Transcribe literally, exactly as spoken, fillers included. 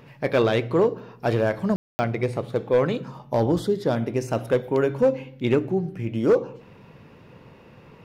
একটা লাইক করো, আর যারা এখনো চ্যানেলটিকে সাবস্ক্রাইব করোনি অবশ্যই চ্যানেলটিকে সাবস্ক্রাইব করে রেখো এরকম ভিডিও